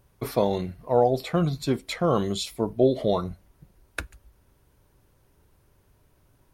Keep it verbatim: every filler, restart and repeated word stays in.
"Megaphone" are alternative terms for bullhorn.